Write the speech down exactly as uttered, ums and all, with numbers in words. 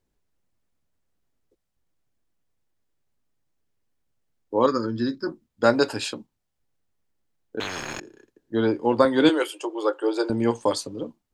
Bu arada öncelikle ben de taşım. Eee, göre oradan göremiyorsun çok uzak. Gözlerinde miyop var sanırım.